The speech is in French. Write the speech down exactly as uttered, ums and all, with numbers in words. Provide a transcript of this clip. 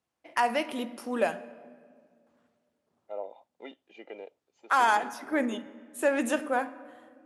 avec les poules? Alors, oui, je connais. C'est ce que je Ah, tu connais. Ça veut dire quoi?